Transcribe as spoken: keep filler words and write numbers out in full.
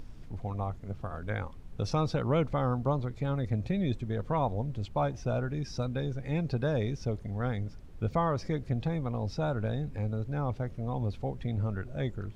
before knocking the fire down. The Sunset Road fire in Brunswick County continues to be a problem despite Saturdays, Sundays, and today's soaking rains. The fire escaped containment on Saturday and is now affecting almost fourteen hundred acres.